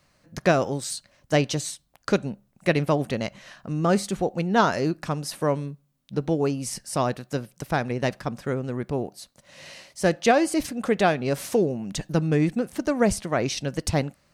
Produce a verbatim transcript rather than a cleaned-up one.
the girls, they just couldn't get involved in it. And most of what we know comes from the boys' side of the, the family. They've come through on the reports. So Joseph and Credonia formed the Movement for the Restoration of the Ten